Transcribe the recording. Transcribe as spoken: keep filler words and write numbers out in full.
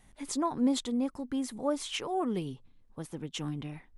"It's not Mister Nickleby's voice, surely," was the rejoinder.